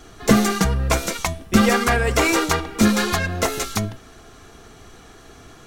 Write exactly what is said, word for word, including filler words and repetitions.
Y en Medellín